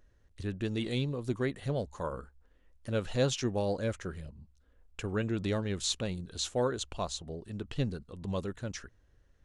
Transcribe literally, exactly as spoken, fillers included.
It had been the aim of the great Hamilcar and of Hasdrubal after him to render the army of Spain as far as possible independent of the mother country.